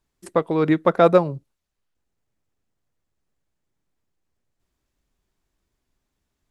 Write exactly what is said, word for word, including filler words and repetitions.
para colorir para cada um.